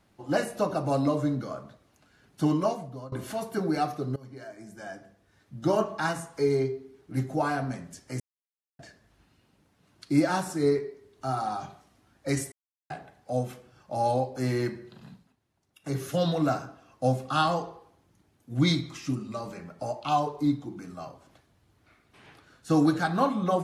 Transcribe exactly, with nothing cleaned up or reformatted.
Let's talk about loving God. To love God, the first thing we have to know here is that God has a requirement. A he has a, uh, a standard of, or a, a formula of how we should love him or how he could be loved. So we cannot love